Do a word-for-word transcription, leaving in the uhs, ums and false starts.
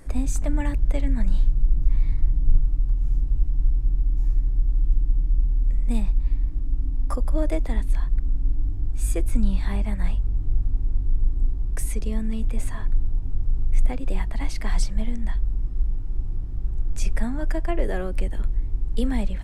転してもらってるのに。ねえ、ここを出たらさ、施設に入らない？薬を抜いてさ、二人で新しく始めるんだ。時間はかかるだろうけど、今よりは